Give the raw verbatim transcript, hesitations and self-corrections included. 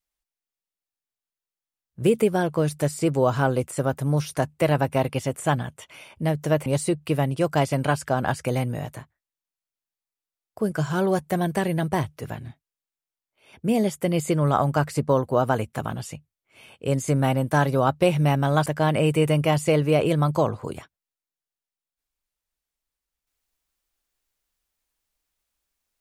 Vitivalkoista sivua hallitsevat mustat teräväkärkiset sanat näyttävät ja sykkivän jokaisen raskaan askeleen myötä. Kuinka haluat tämän tarinan päättyvän? Mielestäni sinulla on kaksi polkua valittavanasi. Ensimmäinen tarjoaa pehmeämmän, lastakaan ei tietenkään selviä ilman kolhuja.